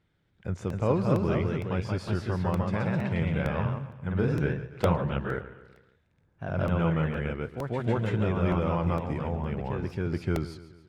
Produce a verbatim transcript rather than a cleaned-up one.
And supposedly, and supposedly my sister from Montana, Montana came down and visited. Don't remember it. Have no, no memory of it. Fortunately, Fortunately though, I'm not the only one, because, because